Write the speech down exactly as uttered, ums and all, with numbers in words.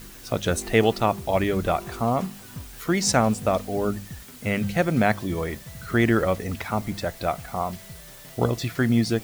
such as tabletop audio dot com, free sounds dot org, and Kevin MacLeod, creator of incompetech dot com. Royalty-free music